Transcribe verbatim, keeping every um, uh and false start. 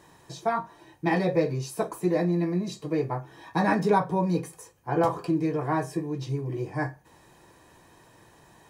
شفا ما على باليش سقسي لاني انا مانيش طبيبه. انا عندي لابوميكس الوغ كي ندير الغاسل وجهي يولي ها